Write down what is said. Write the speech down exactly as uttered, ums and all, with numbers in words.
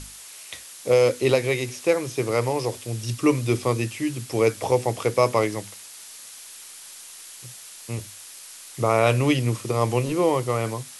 Euh, et l'agrég externe, c'est vraiment genre ton diplôme de fin d'études pour être prof en prépa, par exemple. Mm. Bah, nous, il nous faudrait un bon niveau hein, quand même. Hein.